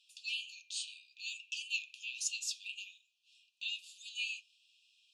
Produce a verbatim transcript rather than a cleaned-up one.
playing that cute. I'm in that process right now of really